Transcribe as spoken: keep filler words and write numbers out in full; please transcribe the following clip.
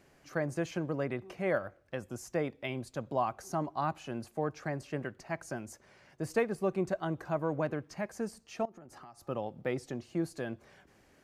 transition-related care as the state aims to block some options for transgender Texans. The state is looking to uncover whether Texas Children's Hospital, based in Houston,